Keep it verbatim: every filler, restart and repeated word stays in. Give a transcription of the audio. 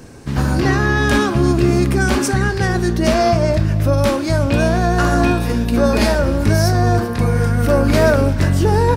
Now here comes another day for your love, for your love, for your love.